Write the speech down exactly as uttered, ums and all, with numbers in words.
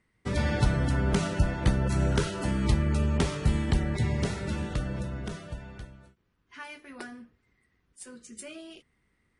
Hi everyone! So today